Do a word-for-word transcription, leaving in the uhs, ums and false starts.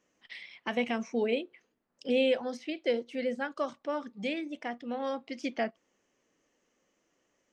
avec un fouet. Et ensuite, tu les incorpores délicatement, petit à petit.